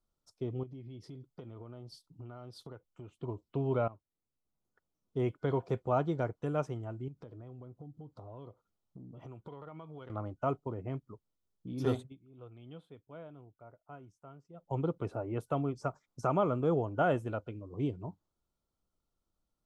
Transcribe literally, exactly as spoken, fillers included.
Es que es muy difícil tener una, ins- una infraestructura, eh, pero que pueda llegarte la señal de internet, un buen computador, en un programa gubernamental, por ejemplo, y los, Sí, y los niños se puedan educar a distancia. Hombre, pues ahí está muy, está- estamos hablando de bondades de la tecnología, ¿no?